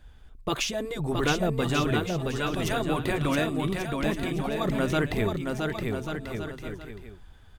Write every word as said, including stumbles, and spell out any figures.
पक्ष्यांनी घुबडाला बजावले बजावले तुझ्या मोठ्या डोळ्या मोठ्या डोळ्यात टिंकूवर नजर ठेव नजर ठेव नजर ठेव